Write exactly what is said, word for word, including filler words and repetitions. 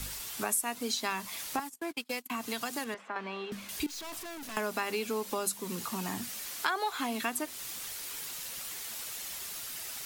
وسط شهر و از سوی دیگه تبلیغات رسانه‌ای پیشرفت این برابری رو بازگو میکنن. اما حقیقت